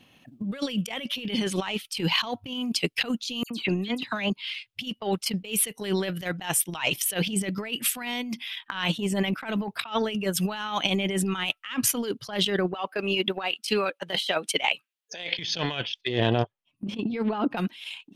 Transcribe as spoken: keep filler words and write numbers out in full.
really dedicated his life to helping, to coaching, to mentoring people to basically live their best life. So he's a great friend. Uh, he's an incredible colleague as well. And it is my absolute pleasure to welcome you, Dwight, to the show today. Thank you so much, Deanna. You're welcome.